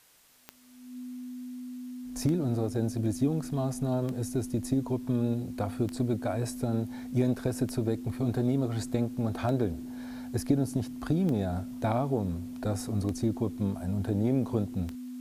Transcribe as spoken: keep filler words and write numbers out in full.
Ziel unserer Sensibilisierungsmaßnahmen ist es, die Zielgruppen dafür zu begeistern, ihr Interesse zu wecken für unternehmerisches Denken und Handeln. Es geht uns nicht primär darum, dass unsere Zielgruppen ein Unternehmen gründen.